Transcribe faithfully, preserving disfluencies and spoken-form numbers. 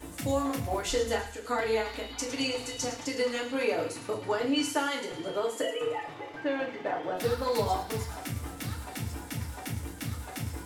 Form abortions after cardiac activity is detected in embryos, but when he signed it, Little said he had concerns about whether the law was